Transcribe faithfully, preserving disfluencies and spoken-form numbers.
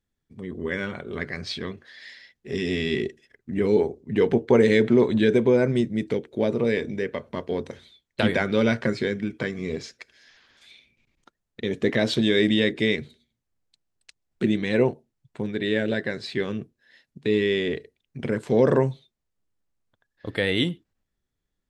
Muy buena la, la canción. Eh, yo, yo, pues, por ejemplo, yo te puedo dar mi, mi top cuatro de, de Pa- Papota, Está bien. quitando las canciones del Tiny Desk. En este caso, yo diría que primero pondría la canción de Reforro. Ok.